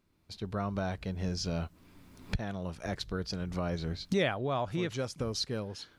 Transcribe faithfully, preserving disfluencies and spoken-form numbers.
Mister Brownback and his uh, panel of experts and advisors. Yeah, well, he for just those skills.